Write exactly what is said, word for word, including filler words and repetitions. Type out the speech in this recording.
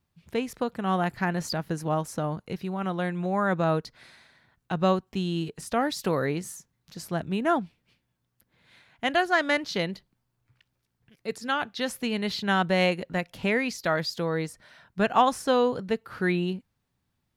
Facebook and all that kind of stuff as well. So if you want to learn more about, about the star stories, just let me know. And as I mentioned, it's not just the Anishinaabe that carry star stories, but also the Cree